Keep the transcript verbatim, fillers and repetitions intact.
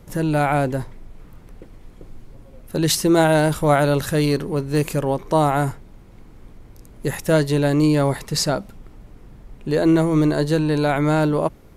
لا عادة. فالاجتماع يا إخوة على الخير والذكر والطاعة يحتاج إلى نية واحتساب، لأنه من أجل الأعمال